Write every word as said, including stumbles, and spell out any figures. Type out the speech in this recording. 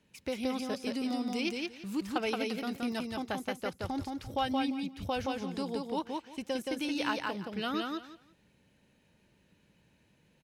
Expérience est demandée. Vous travaillerez de vingt et une heures trente à sept heures trente, trois nuits, trois jours de repos. C'est un C D I à temps plein.